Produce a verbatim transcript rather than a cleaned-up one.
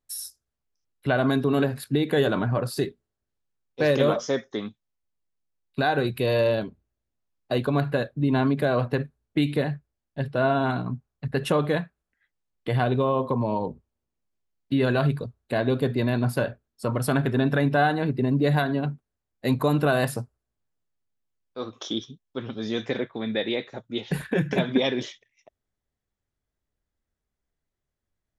Claramente uno les explica y a lo mejor sí, Es que lo pero acepten. claro, y que hay como esta dinámica o este pique, esta, este choque, que es algo como ideológico, que es algo que tienen, no sé, son personas que tienen treinta años y tienen diez años en contra de eso. Ok, bueno, pues yo te recomendaría cambiar, cambiar